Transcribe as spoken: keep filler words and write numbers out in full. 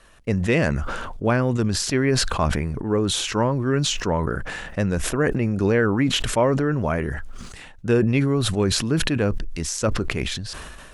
And then, while the mysterious coughing rose stronger and stronger, and the threatening glare reached farther and wider, the Negro's voice lifted up its supplications.